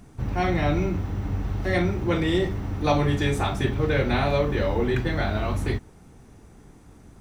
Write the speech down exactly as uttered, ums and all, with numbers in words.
ถ้างั้นถ้างั้นวันนี้เราวันนี้เจนสามสิบเท่าเดิมนะแล้วเดี๋ยวรีเทียมกับอนาล็อกซิก